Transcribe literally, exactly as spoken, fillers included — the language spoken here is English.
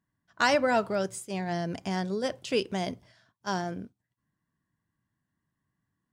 eyebrow growth serum and lip treatment. Um,